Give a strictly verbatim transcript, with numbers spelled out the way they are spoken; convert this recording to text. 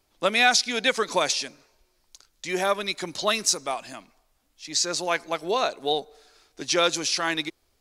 Let me ask you a different question. Do you have any complaints about him? She says, well, like, like what? Well, the judge was trying to get